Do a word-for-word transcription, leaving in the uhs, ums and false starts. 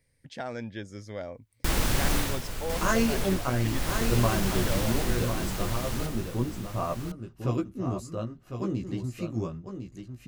challenges as well. Ei um Ei gemeindet die Monster mit bunten Farben, verrückten Mustern und niedlichen Figuren.